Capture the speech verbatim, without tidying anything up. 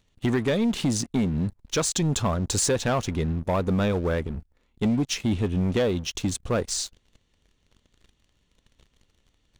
He regained his inn just in time to set out again by the mail wagon, in which he had engaged his place.